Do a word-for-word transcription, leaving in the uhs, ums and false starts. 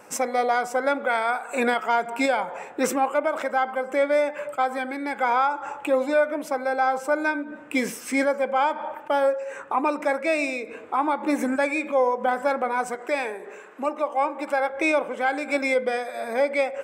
सल्लल्लाहु अलैहि वसल्लम का इनाकाद किया। इस मौके पर खिताब करते हुए काज़ी अमीन ने कहा कि हुज़ूर अकरम सल्लल्लाहु अलैहि वसल्लम की सीरत पाक पर अमल करके ही हम अपनी ज़िंदगी को बेहतर बना सकते हैं। मुल्क और कौम की तरक्की और खुशहाली के लिए है कि